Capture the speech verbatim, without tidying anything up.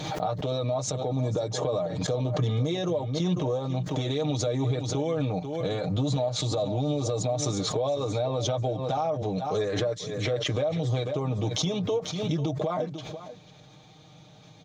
a toda a nossa comunidade escolar. Então, do primeiro ao quinto ano, teremos aí o retorno é, dos nossos alunos, as nossas escolas, né? Elas já voltavam, é, já, já tivemos o retorno do quinto e do quarto